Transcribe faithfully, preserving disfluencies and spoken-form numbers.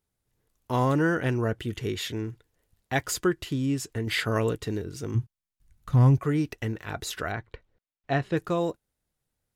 honor and reputation, expertise and charlatanism, concrete and abstract, ethical